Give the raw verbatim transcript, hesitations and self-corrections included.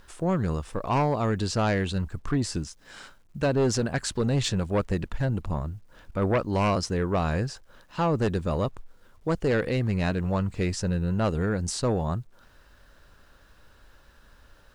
formula for all our desires and caprices, that is, an explanation of what they depend upon, by what laws they arise, how they develop, what they are aiming at in one case and in another, and so on.